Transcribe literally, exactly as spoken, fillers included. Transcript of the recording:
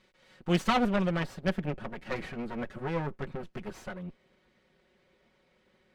But we start with one of the most significant publications and the career of Britain's biggest selling